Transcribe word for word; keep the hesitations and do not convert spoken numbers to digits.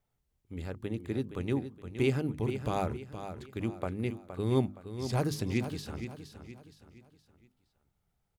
مہربٲنی کٔرتھ بنیو بییہِ ہن بوٚڑ بار تہٕ کٔرِو پننہِ کٲم زیادٕ سنجیدگی سان۔